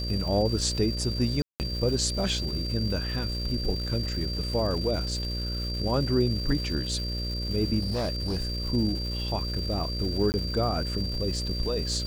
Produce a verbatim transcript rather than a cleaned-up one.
in all the states of the Union, but especially in the half-peopled country of the far west, wandering preachers may be met with who hawk about the word of God from place to place,